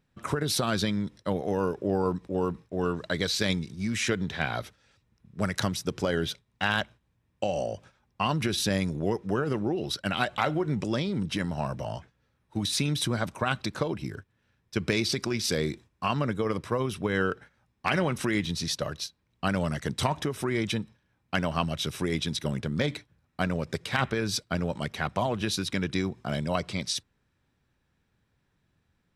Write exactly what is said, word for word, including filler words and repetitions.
criticizing or, or, or, or I guess saying you shouldn't have when it comes to the players at all. I'm just saying, wh- where are the rules? And I, I wouldn't blame Jim Harbaugh, who seems to have cracked a code here, to basically say, I'm going to go to the pros where I know when free agency starts. I know when I can talk to a free agent. I know how much a free agent's going to make. I know what the cap is. I know what my capologist is going to do. And I know I can't. Sp-